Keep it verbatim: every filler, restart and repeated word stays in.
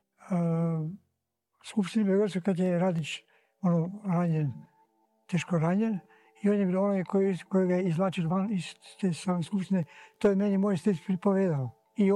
Skupštini Beogradskoj kad je Radić ono, ranjen, teško ranjen, i on je bilo onaj koji, koji ga je izvlačio van iz te same skupštine, to je meni moj stric pripovedao. I